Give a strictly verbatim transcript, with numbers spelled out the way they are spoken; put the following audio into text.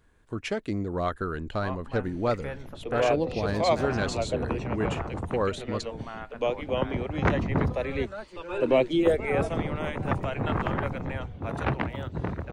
For checking the rocker in time of heavy weather, special appliances are necessary, which, of course, must...